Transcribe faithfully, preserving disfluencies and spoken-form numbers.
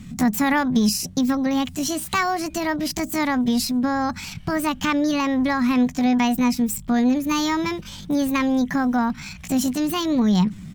to, co robisz i w ogóle jak to się stało, że ty robisz to, co robisz, bo poza Kamilem Blochem, który chyba jest naszym wspólnym znajomym, nie znam nikogo, kto się tym zajmuje.